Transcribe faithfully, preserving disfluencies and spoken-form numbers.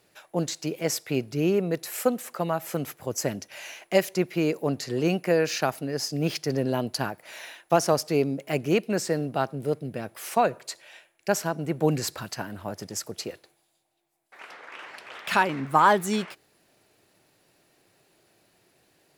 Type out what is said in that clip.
und die S P D mit fünf Komma fünf Prozent. F D P und Linke schaffen es nicht in den Landtag. Was aus dem Ergebnis in Baden-Württemberg folgt, das haben die Bundesparteien heute diskutiert. Kein Wahlsieg,